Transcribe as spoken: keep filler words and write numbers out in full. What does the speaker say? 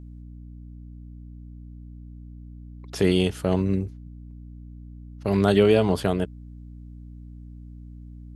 Sí, fue un, fue una lluvia de emociones.